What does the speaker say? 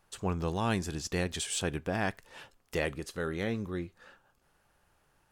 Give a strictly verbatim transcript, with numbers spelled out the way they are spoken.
It's one of the lines that his dad just recited back. Dad gets very angry.